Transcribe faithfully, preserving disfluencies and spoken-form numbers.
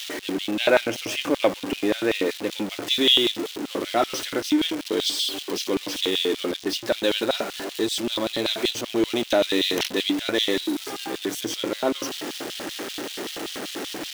brindar a nuestros hijos la oportunidad de, de compartir los regalos que reciben pues, pues con los que lo necesitan de verdad. Es una manera, pienso, muy bonita de, de evitar el, el exceso de regalos.